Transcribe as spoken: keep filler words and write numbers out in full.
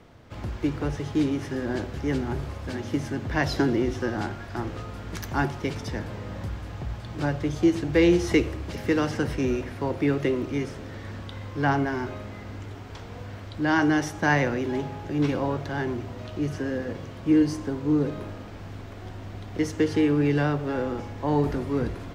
Because he is, uh, you know, his passion is uh, um, architecture. But his basic philosophy for building is Lana. Lana style in the, in the old time is uh, used wood. Especially we love uh, old wood.